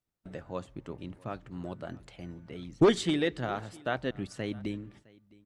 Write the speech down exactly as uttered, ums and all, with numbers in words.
at the hospital, in fact more than ten days, which he later started residing